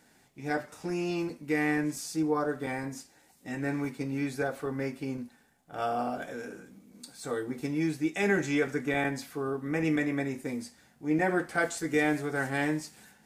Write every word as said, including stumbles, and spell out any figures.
You have clean GANs, seawater GANs, and then we can use that for making, uh, sorry, we can use the energy of the GANs for many, many, many things. We never touch the GANs with our hands.